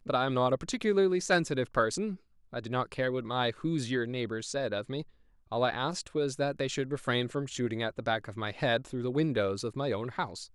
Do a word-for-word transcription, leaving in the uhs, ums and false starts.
But I am not a particularly sensitive person. I did not care what my "who's your neighbors" said of me. All I asked was that they should refrain from shooting at the back of my head through the windows of my own house.